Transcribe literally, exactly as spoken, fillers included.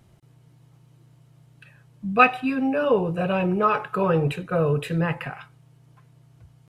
But you know that I'm not going to go to Mecca.